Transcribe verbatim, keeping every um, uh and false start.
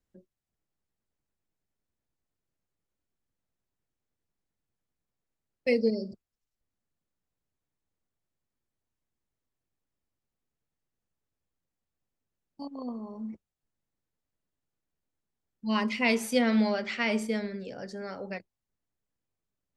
对对哦，哇，太羡慕了，太羡慕你了，真的，我感觉